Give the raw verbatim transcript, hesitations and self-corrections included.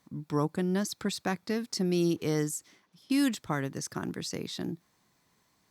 brokenness perspective, to me, is a huge part of this conversation.